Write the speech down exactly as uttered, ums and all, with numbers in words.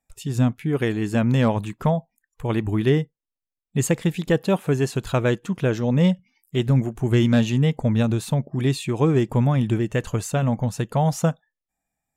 six impurs et les amener hors du camp pour les brûler. Les sacrificateurs faisaient ce travail toute la journée, et donc vous pouvez imaginer combien de sang coulait sur eux et comment ils devaient être sales en conséquence.